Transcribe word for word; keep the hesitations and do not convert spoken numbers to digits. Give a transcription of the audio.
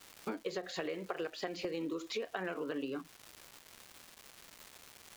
és excel·lent per l'absència d'indústria en la rodalia.